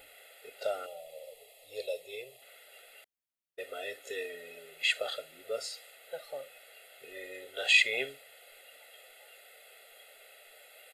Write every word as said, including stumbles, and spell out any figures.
את הילדים, למעט משפחת ביבס. נכון. נשים,